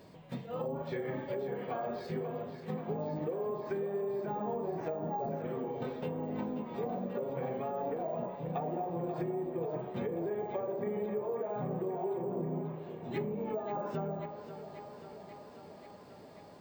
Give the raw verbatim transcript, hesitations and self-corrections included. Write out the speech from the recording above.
Noche de pasión, cuando se enamoren Santa Cruz, cuando me vaya a amorcitos, he de partir llorando. Viva Santa